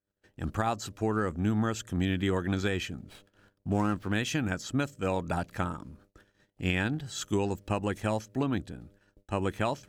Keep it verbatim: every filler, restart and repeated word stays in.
and proud supporter of numerous community organizations. More information at smithville dot com. And School of Public Health Bloomington. Public health